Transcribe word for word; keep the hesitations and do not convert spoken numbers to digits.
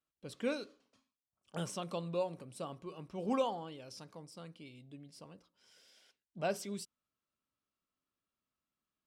Parce que un cinquante bornes comme ça, un peu, un peu roulant, hein, il y a cinquante-cinq et deux mille cent mètres, bah c'est aussi